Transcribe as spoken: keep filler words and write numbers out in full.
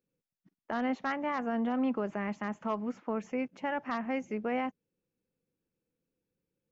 دانشمندی از آنجا میگذشت. از طاووس پرسید: چرا پرهای زیبایت